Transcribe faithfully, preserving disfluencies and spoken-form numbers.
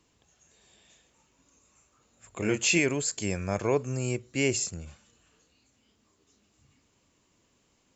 включи русские народные песни